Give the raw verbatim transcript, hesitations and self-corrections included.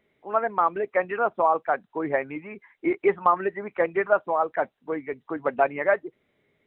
ਉਹਨਾਂ ਦੇ ਮਾਮਲੇ ਕੈਂਡੀਡੇਟ ਦਾ ਸਵਾਲ ਘੱਟ ਕੋਈ ਹੈ ਨਹੀਂ ਜੀ। ਇਸ ਮਾਮਲੇ 'ਚ ਵੀ ਕੈਂਡੀਡੇਟ ਦਾ ਸਵਾਲ ਘੱਟ ਕੋਈ ਕੋਈ ਵੱਡਾ ਨਹੀਂ ਹੈਗਾ।